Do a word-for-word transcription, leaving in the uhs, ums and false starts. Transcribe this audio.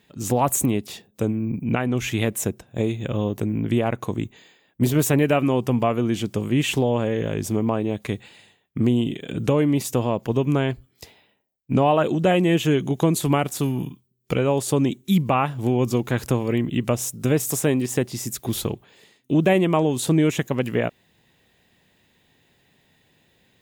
zlacnieť ten najnovší headset, hej, ten vé er-kový. My sme sa nedávno o tom bavili, že to vyšlo, hej, aj sme mali nejaké my dojmy z toho a podobné. No ale údajne, že ku koncu marcu predal Sony iba, v úvodzovkách to hovorím, iba dvestosedemdesiat tisíc kusov. Údajne malo Sony očakávať viac.